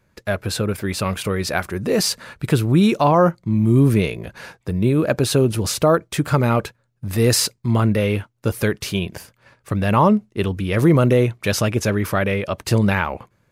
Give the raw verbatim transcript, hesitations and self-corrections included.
episode of Three Song Stories after this because we are moving. The new episodes will start to come out this Monday, the thirteenth. From then on, it'll be every Monday, just like it's every Friday up till now.